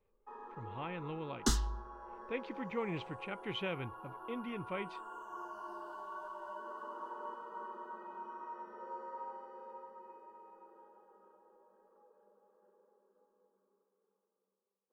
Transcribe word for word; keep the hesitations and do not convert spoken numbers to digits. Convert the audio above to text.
from High and Low alike. Thank you for joining us for Chapter seven of Indian Fights